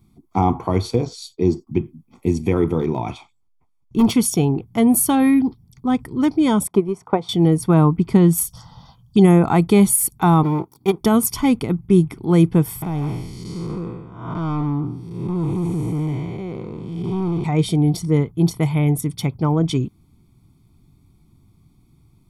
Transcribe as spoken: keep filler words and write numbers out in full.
uh, process is is very, very light. Interesting. And so, like, let me ask you this question as well, because, you know, I guess um, it does take a big leap of faith um, into the into the hands of technology.